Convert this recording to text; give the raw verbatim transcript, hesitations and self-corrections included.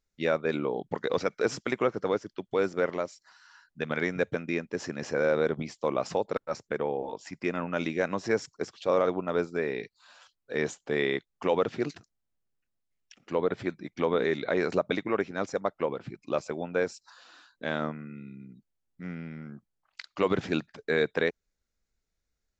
ya de lo, porque, o sea, esas películas que te voy a decir, tú puedes verlas de manera independiente sin necesidad de haber visto las otras, pero sí tienen una liga. No sé si has escuchado alguna vez de este Cloverfield. Cloverfield y Clover, el- ay, la película original se llama Cloverfield, la segunda es em, mm, Cloverfield eh, tres.